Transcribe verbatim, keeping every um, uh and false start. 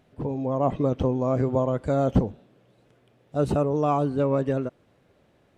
ورحمة الله وبركاته. أسأل الله عز وجل